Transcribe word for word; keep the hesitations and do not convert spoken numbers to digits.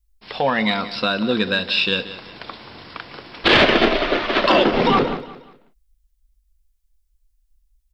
Pouring outside, look at that shit. Oh, fuck!